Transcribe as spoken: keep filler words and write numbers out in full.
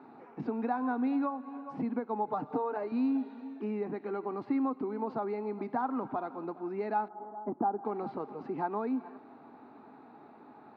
Es un gran amigo, sirve como pastor allí y desde que lo conocimos tuvimos a bien invitarlos para cuando pudiera estar con nosotros. Y Hanoi